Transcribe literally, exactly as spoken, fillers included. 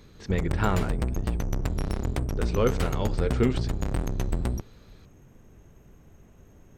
ist mehr getan eigentlich. Das läuft dann auch seit fünfzehn